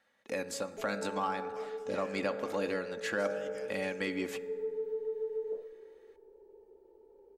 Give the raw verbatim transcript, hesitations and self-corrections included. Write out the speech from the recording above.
and some friends of mine that I'll meet up with later in the trip, and maybe if